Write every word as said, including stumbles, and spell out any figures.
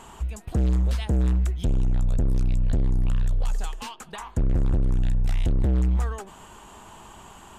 fucking play with that. You know what fucking watch her up, dog. Murder.